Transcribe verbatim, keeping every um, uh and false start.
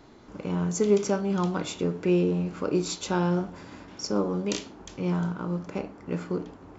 ya so they tell me how much they will pay for each child so I will make ya I will pack the food